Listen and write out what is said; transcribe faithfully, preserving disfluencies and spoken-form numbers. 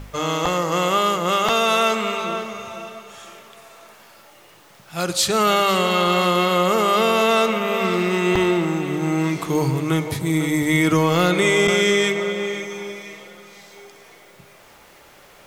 هرچند کهنه پیراهنی